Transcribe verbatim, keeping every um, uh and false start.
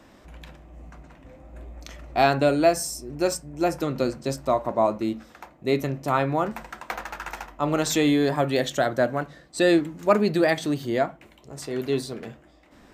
And uh, let's just let's don't just talk about the date and time one. I'm gonna show you how to extract that one. So what we do actually here, let's say there's some